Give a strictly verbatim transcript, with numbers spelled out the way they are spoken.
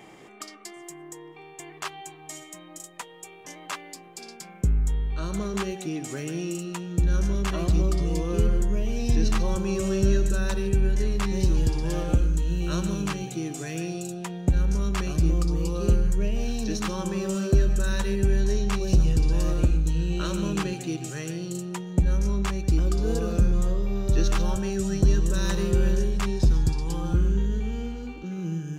I'ma make it rain, I'ma make I'ma it pour. It rain. Just call me when your body really needs more. I'ma make it rain, I'ma make I'ma it pour. It rain. Just call me when your body really needs more. I'ma make it rain, I'ma make it a pour. Little more. Just call me when your body really needs some more. Mm-hmm.